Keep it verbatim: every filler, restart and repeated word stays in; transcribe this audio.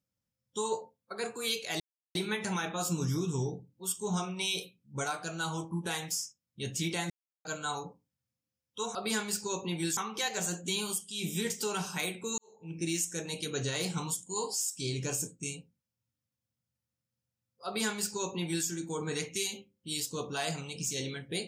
तो अगर कोई एक एलिमेंट हमारे पास मौजूद हो, उसको हमने बड़ा करना हो टू टाइम्स या थ्री टाइम्स करना हो, तो अभी हम इसको अपनी व्हील हम क्या कर सकते हैं, उसकी विड्थ और हाइट को इंक्रीज करने के बजाय हम उसको स्केल कर सकते हैं। अभी हम इसको अपनी विजुअल स्टूडियो कोड में देखते हैं कि इसको अप्लाई हमने किसी एलिमेंट पे